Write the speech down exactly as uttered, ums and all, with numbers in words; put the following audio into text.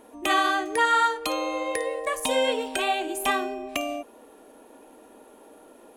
並んだ水平線